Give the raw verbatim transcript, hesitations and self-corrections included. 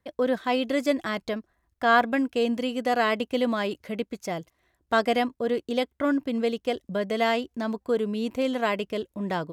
ഒരു hydrogen atom carbon കേന്ദ്രീകൃത റാഡിക്കലുമായി ഘടിപ്പിച്ചാൽ, പകരം ഒരു ഇലക്ട്രോൺ പിൻവലിക്കൽ ബദലായി നമുക്ക് ഒരു മീഥൈൽ റാഡിക്കൽ ഉണ്ടാകും.